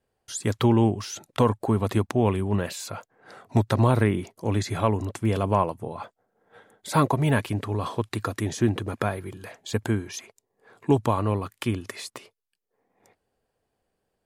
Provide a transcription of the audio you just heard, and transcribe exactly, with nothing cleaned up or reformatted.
ja Toulouse torkkuivat jo puoliunessa, mutta Marie olisi halunnut vielä valvoa. Saanko minäkin tulla Hottikatin syntymäpäiville, se pyysi. Lupaan olla kiltisti.